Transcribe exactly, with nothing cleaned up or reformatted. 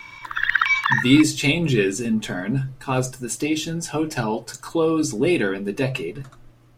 These changes, in turn, caused the station's hotel to close later in the decade.